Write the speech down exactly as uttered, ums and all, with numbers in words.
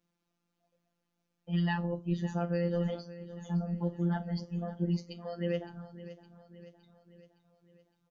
El lago y sus alrededores son un popular destino turístico de verano.